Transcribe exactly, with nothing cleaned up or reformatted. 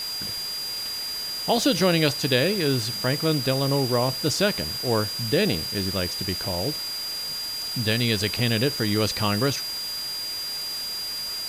Also joining us today is Franklin Delano Roth the Second, or Denny as he likes to be called. Denny is a candidate for U S Congress